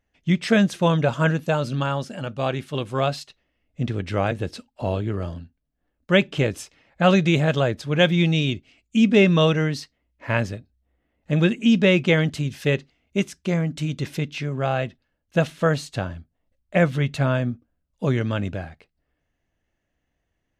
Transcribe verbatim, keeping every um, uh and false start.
You transformed one hundred thousand miles and a body full of rust into a drive that's all your own. Brake kits, L E D headlights, whatever you need, eBay Motors has it. And with eBay Guaranteed Fit, it's guaranteed to fit your ride the first time, every time, or your money back.